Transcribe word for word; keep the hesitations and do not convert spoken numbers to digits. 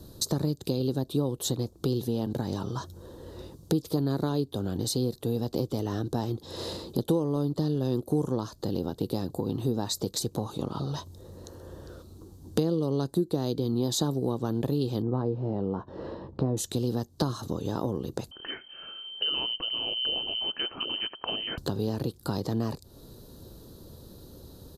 Sitä retkeilivät joutsenet pilvien rajalla. Pitkänä raitona ne siirtyivät etelään päin ja tuolloin tällöin kurlahtelivat ikään kuin hyvästiksi Pohjolalle. Pellolla kykäiden ja savuavan riihen vaiheella käyskelivät Tahvo ja Olli-Pekka. Rikkaita närttiä.